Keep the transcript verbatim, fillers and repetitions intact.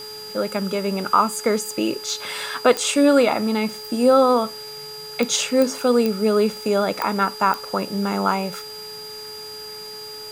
I feel like I'm giving an Oscar speech. But truly, I mean, I feel, I truthfully really feel like I'm at that point in my life